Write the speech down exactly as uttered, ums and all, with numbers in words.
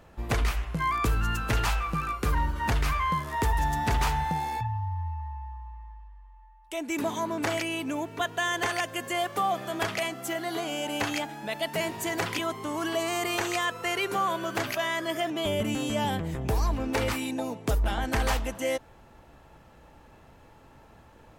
कहंदी मोम मेरी नू पता ना लग जे बहुत मैं टेंशन ले रही आ। मैं कहा टेंशन क्यों तू ले रही आ, तेरी मोम भी फैन है मेरी आ। मोम मेरी नू पता ना लग जे